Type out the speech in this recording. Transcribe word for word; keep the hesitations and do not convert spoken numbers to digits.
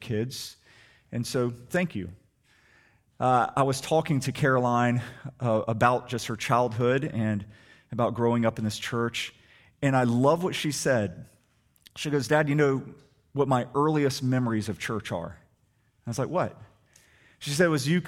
kids. And so, thank you. Uh, I was talking to Caroline uh, about just her childhood and about growing up in this church, and I love what she said. She goes, Dad, you know what my earliest memories of church are? I was like, what? She said it was you